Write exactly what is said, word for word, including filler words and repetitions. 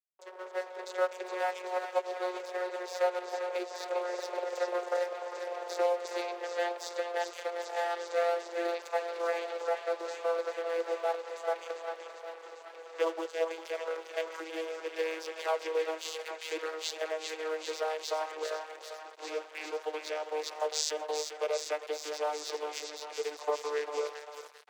Construction reaction of possibility through seven and eight stories in the firmament. Solves the immense dimensions and does really tiny grain of records further enable that contraction. Built with heavy timber and creating the days of calculators, computers, and engineering design software, we have beautiful examples of simple but effective design solutions that incorporate work.